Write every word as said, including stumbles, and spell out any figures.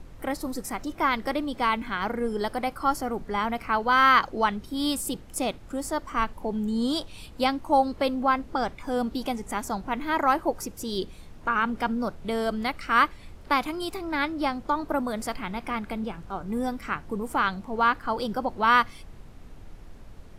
กระทรวงศึกษาธิการก็ได้มีการหารือแล้วก็ได้ข้อสรุปแล้วนะคะว่าวันที่สิบเจ็ดพฤษภาคมนี้ยังคงเป็นวันเปิดเทอมปีการศึกษาสองพันห้าร้อยหกสิบสี่ตามกำหนดเดิมนะคะแต่ทั้งนี้ทั้งนั้นยังต้องประเมินสถานการณ์กันอย่างต่อเนื่องค่ะคุณผู้ฟังเพราะว่าเขาเองก็บอกว่า